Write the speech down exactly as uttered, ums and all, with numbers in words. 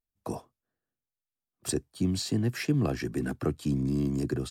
Předtím si nevšimla, že by naproti ní někdo